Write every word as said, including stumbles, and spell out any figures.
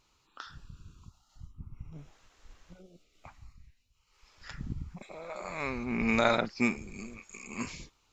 উম, না না, উম,